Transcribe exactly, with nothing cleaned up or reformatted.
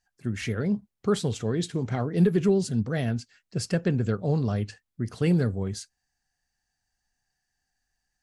through sharing personal stories to empower individuals and brands to step into their own light, reclaim their voice,